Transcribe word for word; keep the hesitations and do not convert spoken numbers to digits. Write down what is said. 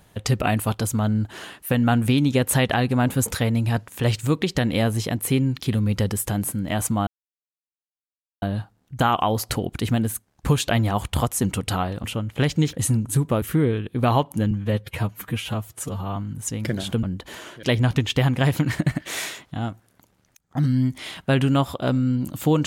Tipp einfach, dass man, wenn man weniger Zeit allgemein fürs Training hat, vielleicht wirklich dann eher sich an zehn Kilometer Distanzen erstmal da austobt. Ich meine, es pusht einen ja auch trotzdem total und schon vielleicht nicht, ist ein super Gefühl, überhaupt einen Wettkampf geschafft zu haben. Deswegen genau. Stimmt. Und ja. Gleich nach den Sternen greifen. Ja. Um, weil du noch ähm, vorhin